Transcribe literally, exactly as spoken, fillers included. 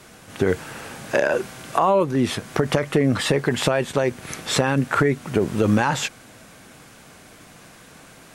There, uh, all of these protecting sacred sites like Sand Creek, the, the mass